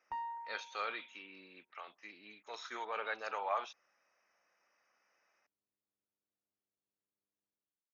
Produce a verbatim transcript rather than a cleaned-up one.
é histórico e pronto, e, e conseguiu agora ganhar ao Aves.